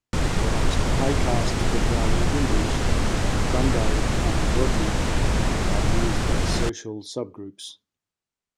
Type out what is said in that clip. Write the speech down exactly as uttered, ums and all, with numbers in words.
high caste Bengali Hindus, Bandai and Dhoti are used as social subgroups.